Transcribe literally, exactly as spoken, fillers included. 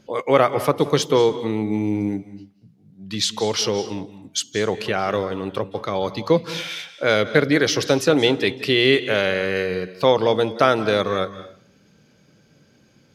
Ora ho fatto questo mh, discorso mh, spero chiaro e non troppo caotico eh, per dire sostanzialmente che eh, Thor Love and Thunder